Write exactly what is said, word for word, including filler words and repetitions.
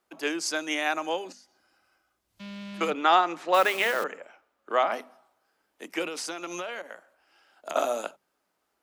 to send the animals to a non-flooding area, right? It could have sent them there. Uh,